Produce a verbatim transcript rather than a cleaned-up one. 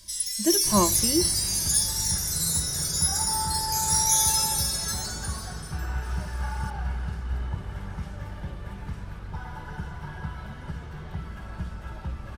Is it a party?